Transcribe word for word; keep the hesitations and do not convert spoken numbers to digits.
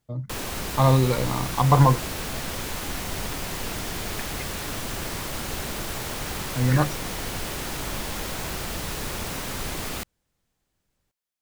على ال- على البرمجه. هي نفس